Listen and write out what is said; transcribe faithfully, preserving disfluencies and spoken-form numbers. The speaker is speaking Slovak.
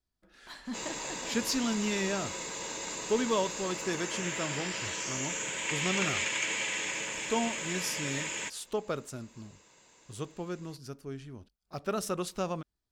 Všetci, len nie ja. To by bola odpoveď tej väčšiny tam vonku. Áno? To znamená, kto nesie sto percent zodpovednosť za tvoj život. A teraz sa dostávame